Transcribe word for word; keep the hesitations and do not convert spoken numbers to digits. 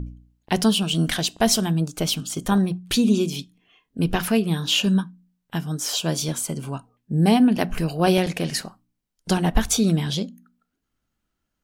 Attention, je ne crache pas sur la méditation, c'est un de mes piliers de vie. Mais parfois, il y a un chemin avant de choisir cette voie, même la plus royale qu'elle soit. Dans la partie immergée,